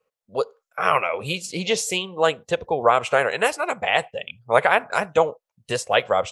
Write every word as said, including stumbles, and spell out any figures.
what I don't know. He's he just seemed like typical Rob Schneider, and that's not a bad thing. Like I I don't dislike Rob